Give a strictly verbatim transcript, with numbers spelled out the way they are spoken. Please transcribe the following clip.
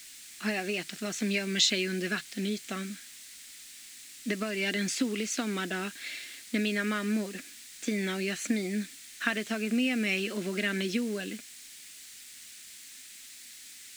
har jag vetat vad som gömmer sig under vattenytan. Det började en solig sommardag när mina mammor, Tina och Jasmin, hade tagit med mig och vår granne Joel